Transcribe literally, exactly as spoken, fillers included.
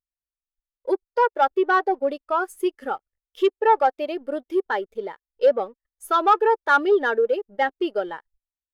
ଉକ୍ତ ପ୍ରତିବାଦଗୁଡ଼ିକ ଶୀଘ୍ର କ୍ଷିପ୍ର ଗତିରେ ବୃଦ୍ଧି ପାଇଥିଲା ଏବଂ ସମଗ୍ର ତାମିଲନାଡୁରେ ବ୍ୟାପିଗଲା ।